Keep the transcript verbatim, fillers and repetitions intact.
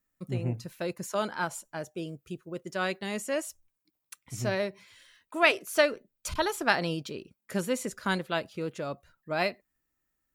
something mm-hmm. to focus on, us as being people with the diagnosis. Mm-hmm. So great. So tell us about an E E G, because this is kind of like your job, right?